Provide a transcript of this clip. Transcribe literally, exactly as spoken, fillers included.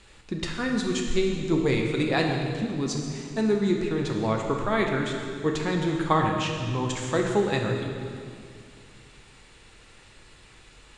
The times which paved the way for the advent of feudalism and the reappearance of large proprietors were times of carnage and most frightful anarchy.